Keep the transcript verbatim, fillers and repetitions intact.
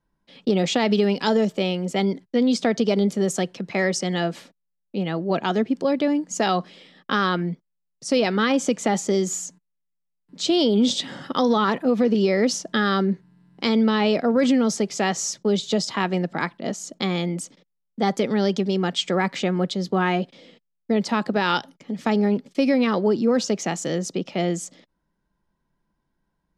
you know, should I be doing other things? And then you start to get into this like comparison of, you know, what other people are doing. So, um, so yeah, my successes changed a lot over the years. Um, and my original success was just having the practice, and that didn't really give me much direction, which is why we're going to talk about kind of figuring, figuring out what your success is, because